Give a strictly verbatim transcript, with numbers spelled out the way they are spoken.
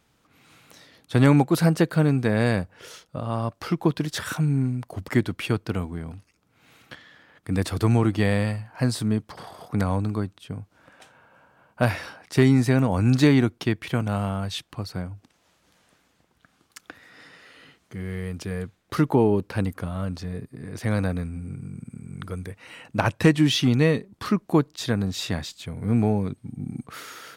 저녁 먹고 산책하는데 아, 풀꽃들이 참 곱게도 피었더라고요. 근데 저도 모르게 한숨이 푹 나오는 거 있죠. 아휴, 제 인생은 언제 이렇게 피려나 싶어서요. 그 이제 풀꽃 하니까 이제 생각나는 건데 나태주 시인의 풀꽃이라는 시 아시죠? 뭐